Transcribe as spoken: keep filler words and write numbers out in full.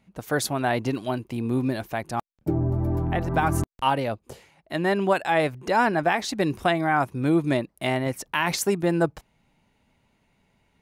the first one that I didn't want the movement effect on. I had to bounce the audio. And then what I've done, I've actually been playing around with movement, and it's actually been the